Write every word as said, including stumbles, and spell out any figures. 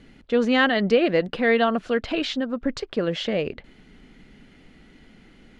Josiana and David carried on a flirtation of a particular shade.